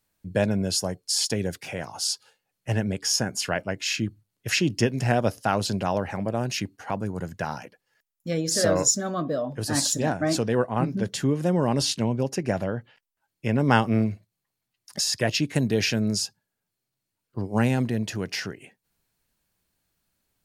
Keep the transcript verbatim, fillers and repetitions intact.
been in this like state of chaos. And it makes sense, right? Like she, if she didn't have a thousand dollar helmet on, she probably would have died. Yeah. You said so it was a snowmobile it was accident, a, yeah. right? So they were on, mm-hmm. the two of them were on a snowmobile together in a mountain, sketchy conditions, rammed into a tree.